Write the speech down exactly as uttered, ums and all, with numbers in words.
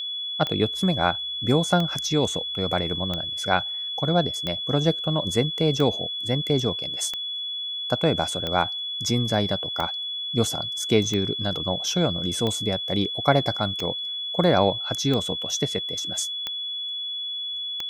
あとよっつめが秒算はち要素と呼ばれるものなんですが、これはですね、プロジェクトの前提情報、前提条件です。例えばそれは人材だとか予算、スケジュールなどの所要のリソースであったり、置かれた環境、これらをはち要素として設定します。